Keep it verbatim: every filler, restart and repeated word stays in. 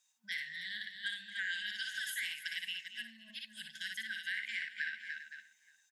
เหมือนรองเท้าแล้วก็คือใส่ปกติแต่แบบญี่ปุ่นเขาจะแบบว่าแอบแบบ